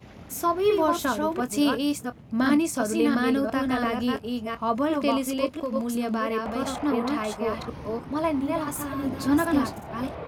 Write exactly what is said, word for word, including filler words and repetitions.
सबै वर्षहरूपछि मानिसहरूले मानवताका लागि हबल टेलिस्कोपको मूल्यबारे प्रश्न उठाएको मलाई निराशाजनक लाग्यो।